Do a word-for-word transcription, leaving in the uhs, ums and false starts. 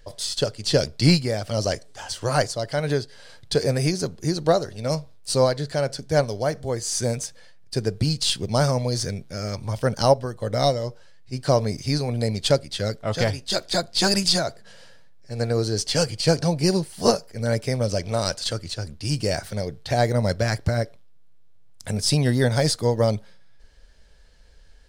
Chucky Chuck, D-Gaff. And I was like, that's right. So I kind of just took, and he's a, he's a brother, you know? So I just kind of took that in the white boy sense to the beach with my homies. And uh, my friend Albert Gordado, he called me, he's the one who named me Chucky Chuck. Okay. Chucky Chuck, Chuck, Chucky Chuck. And then it was this Chucky Chuck, don't give a fuck. And then I came and I was like, nah, it's Chucky Chuck D-Gaff. And I would tag it on my backpack. And the senior year in high school, around